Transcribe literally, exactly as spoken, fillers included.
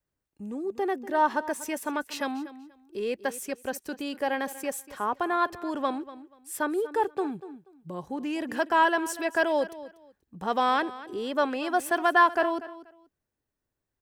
नूतनग्राहकस्य समक्षम् एतस्य प्रस्तुतीकरणस्य स्थापनात् पूर्वं समीकर्तुं बहुदीर्घकालं स्व्यकरोत्। भवान् एवमेव सर्वदा करोति।